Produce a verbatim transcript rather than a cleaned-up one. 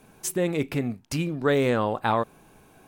thing, it can derail our